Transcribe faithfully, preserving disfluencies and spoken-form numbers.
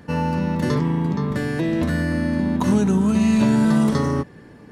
Going away.